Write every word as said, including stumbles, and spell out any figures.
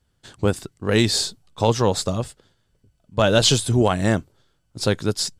with race, cultural stuff, but that's just who I am. It's like, that's